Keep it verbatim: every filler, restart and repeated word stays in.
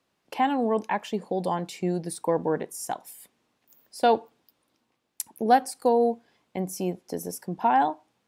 Canon World actually hold on to the scoreboard itself. So let's go and see, does this compile?